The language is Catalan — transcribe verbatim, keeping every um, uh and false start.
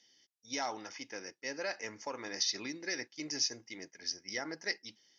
Hi ha una fita de pedra en forma de cilindre de quinze centímetres de diàmetre i